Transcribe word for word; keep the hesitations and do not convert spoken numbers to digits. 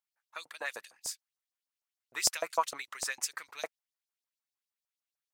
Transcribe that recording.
Hope and evidence. This dichotomy presents a complex